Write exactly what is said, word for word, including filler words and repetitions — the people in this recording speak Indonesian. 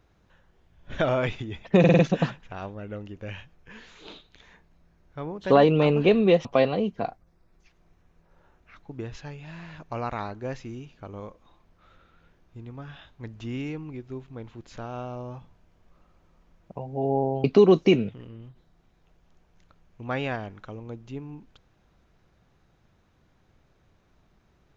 Oh iya, sama dong kita. Kamu tadi Selain main apa? game biasa apain lagi Kak? Aku biasa ya olahraga sih. Kalau ini mah nge-gym gitu, main futsal. Oh, itu rutin. Mm, lumayan. Kalau nge-gym